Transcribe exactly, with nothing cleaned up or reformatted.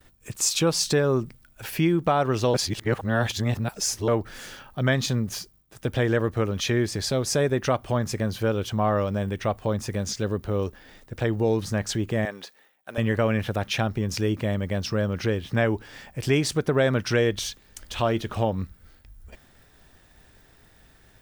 it's just still a few bad results. So I mentioned that they play Liverpool on Tuesday. So say they drop points against Villa tomorrow and then they drop points against Liverpool. They play Wolves next weekend. And then you're going into that Champions League game against Real Madrid. Now, at least with the Real Madrid tie to come,